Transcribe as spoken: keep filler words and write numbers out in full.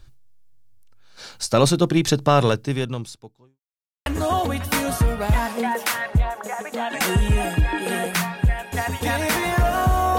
Stalo se to prý před pár lety v jednom z pokojů.